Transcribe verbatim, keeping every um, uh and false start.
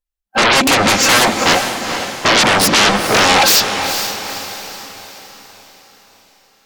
and we can be thankful for what He has done for us.